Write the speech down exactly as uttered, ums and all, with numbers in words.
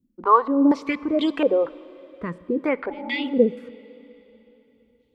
同情はしてくれるけど、助けてくれないんです。